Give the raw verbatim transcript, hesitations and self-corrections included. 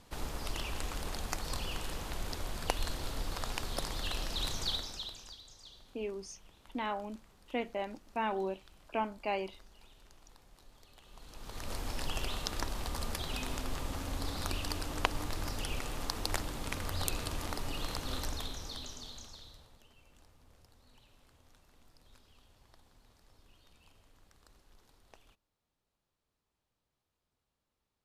Piws, pnawn, rhythm, fawr, grongaer.